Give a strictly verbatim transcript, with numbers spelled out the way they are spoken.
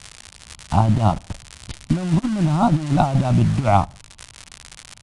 آداب. من ضمن هذه الآداب الدعاء